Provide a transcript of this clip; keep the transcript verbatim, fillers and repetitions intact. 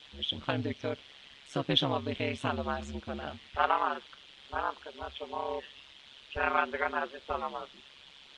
خانم دکتر، صبح شما بخیر. سلام عرض میکنم. سلام عرض منم خدمت شما شنوندگان عزیز سلام عرض